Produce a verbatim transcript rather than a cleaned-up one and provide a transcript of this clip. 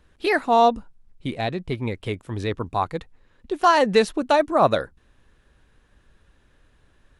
Here, Hob, he added, taking a cake from his apron pocket. Divide this with thy brother.